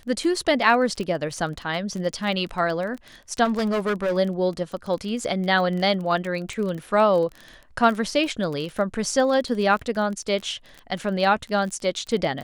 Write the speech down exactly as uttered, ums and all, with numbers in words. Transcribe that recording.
The two spend hours together sometimes in the tiny parlor, stumbling over Berlin wool difficulties and now and then wandering to and fro, conversationally, from Priscilla to the octagon stitch and from the octagon stitch to Dennis.